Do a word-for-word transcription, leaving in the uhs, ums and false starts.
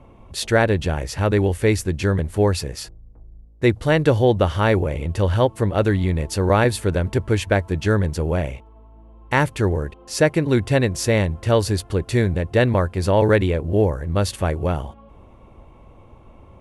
strategize how they will face the German forces. They plan to hold the highway until help from other units arrives for them to push back the Germans away. Afterward, Second Lieutenant Sand tells his platoon that Denmark is already at war and must fight well.